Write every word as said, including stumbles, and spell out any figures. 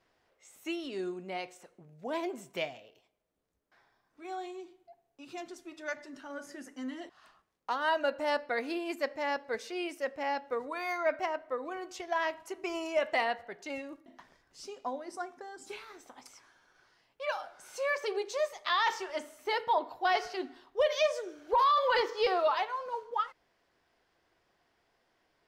See you next Wednesday. Really? You can't just be direct and tell us who's in it? I'm a pepper, he's a pepper, she's a pepper, we're a pepper. Wouldn't you like to be a pepper too? She always like this? Yes. I, you know, seriously, we just asked you a simple question. What is wrong with you? I don't know why.